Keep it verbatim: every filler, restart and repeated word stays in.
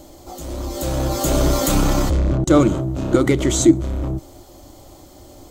Tony, go get your soup.